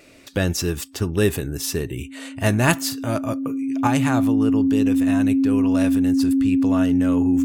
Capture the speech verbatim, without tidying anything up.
expensive to live in the city. And that's, uh, I have a little bit of anecdotal evidence of people I know who've